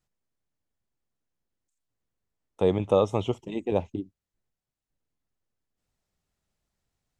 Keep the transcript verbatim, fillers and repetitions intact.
طيب انت اصلا شفت ايه كده؟ احكي لي.